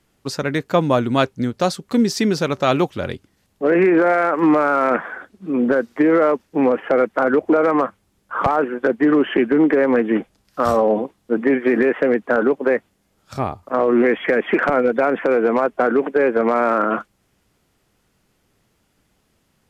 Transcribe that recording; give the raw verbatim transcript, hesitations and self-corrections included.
سره ډېر کم معلومات نیو. تاسو کومې سیمې سره تعلق لرئ؟ وایي ما د دیر سره تعلق لرم، خاص د دیر اوسیدونکی یم جی او د دیر ضلع سره تعلق دی. ها او له سیاسي خاندان سره زما تعلق دی. زما